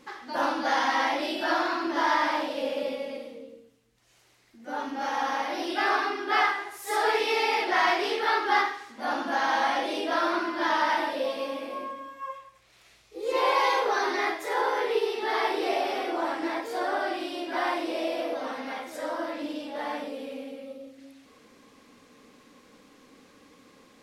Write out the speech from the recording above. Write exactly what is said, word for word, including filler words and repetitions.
Bambari, bambaye, bambari, bamba, soye bari bamba, bambari, bambaye. Ye wanatori baye, wanatori baye, wanatori baye.